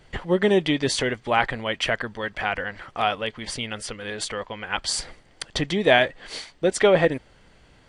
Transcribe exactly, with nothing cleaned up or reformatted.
we're going to do this sort of black and white checkerboard pattern uh, like we've seen on some of the historical maps. To do that, let's go ahead and